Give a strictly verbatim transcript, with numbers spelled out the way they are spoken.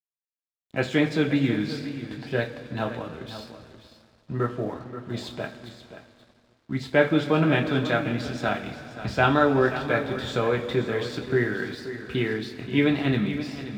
as strengths would be used to protect and help others. Number four, respect. Respect was fundamental in Japanese society, and samurai were expected to show it to their superiors, peers, and even enemies.